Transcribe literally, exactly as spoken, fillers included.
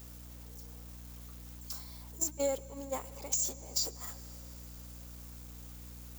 сбер у меня красивая жена.